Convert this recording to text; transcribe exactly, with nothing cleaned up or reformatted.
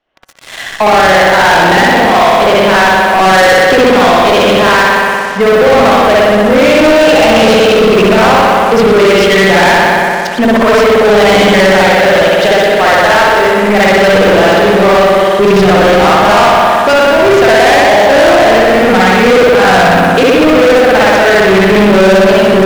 or uh, mental, it impacts our kidney, it impacts your hormones. But really, anything you think about is related to your gut. And of course, your colon and your thyroid, like just part of that. So you guys really know that people we just don't really talk about. But before we start, also, I just want to remind you, um, if you were to